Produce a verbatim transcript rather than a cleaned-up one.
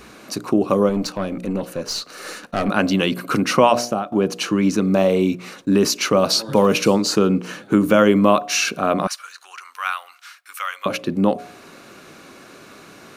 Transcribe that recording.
to call her own time in office. Um, and, you know, you can contrast that with Theresa May, Liz Truss, Boris Johnson, who very much, um, I suppose Gordon Brown, who very much did not